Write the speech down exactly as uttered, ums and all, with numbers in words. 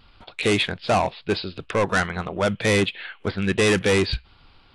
application itself. This is the programming on the web page within the database.